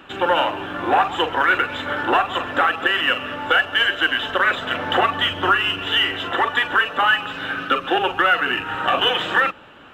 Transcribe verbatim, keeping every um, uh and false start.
Come on, lots of rivets, lots of titanium. Fact is, it is stressed to twenty-three G's, twenty-three times the pull of gravity. A little strip